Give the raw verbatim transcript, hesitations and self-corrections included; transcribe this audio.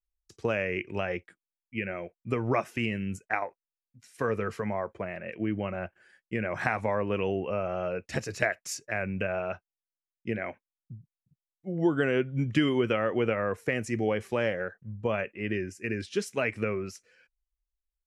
play like, you know, the ruffians out further from our planet. We want to, you know, have our little uh, tete-a-tete, and uh, you know, we're gonna do it with our with our fancy boy flair. But it is it is just like those